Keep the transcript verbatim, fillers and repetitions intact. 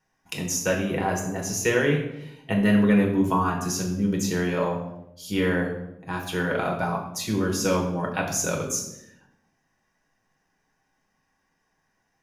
and study as necessary. And then we're going to move on to some new material here after about two or so more episodes.